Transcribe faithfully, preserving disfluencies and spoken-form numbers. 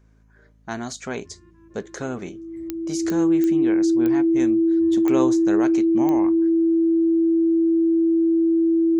are not straight, but curvy. These curvy fingers will help him to close the racket more.